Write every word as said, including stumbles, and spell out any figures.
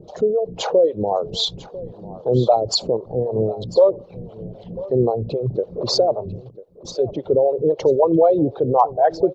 Creole trademarks, and that's from Ayn Rand's book in nineteen fifty-seven. It said you could only enter one way, you could not exit